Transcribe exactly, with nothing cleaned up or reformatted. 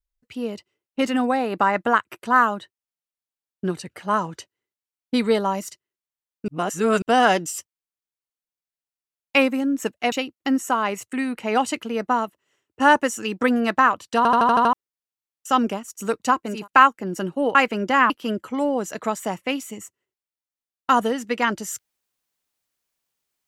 appeared, hidden away by a black cloud. Not a cloud, he realized. But birds. Avians of every shape and size flew chaotically above, purposely bringing about dark. Some guests looked up and saw falcons and hawks diving down, making claws across their faces. Others began to